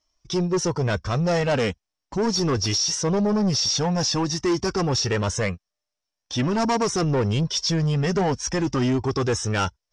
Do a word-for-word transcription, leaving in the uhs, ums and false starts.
金不足が考えられ、工事の実施そのものに支障が生じていたかもしれません。木村馬場さんの任期中に目処をつけるということですが、